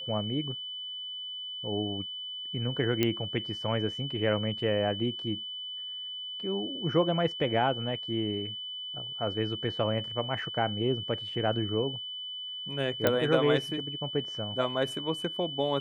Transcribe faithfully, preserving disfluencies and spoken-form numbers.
com um amigo, ou e nunca joguei competições assim, que geralmente é ali que, que o, o jogo é mais pegado, né? Que a- às vezes o pessoal entra pra machucar mesmo, pra te tirar do jogo. Né, Eu cara, nunca ainda joguei mais esse se, tipo de competição. ainda mais se você for bom